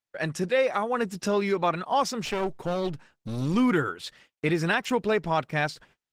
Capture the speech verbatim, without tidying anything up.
And today I wanted to tell you about an awesome show called Looters. It is an actual play podcast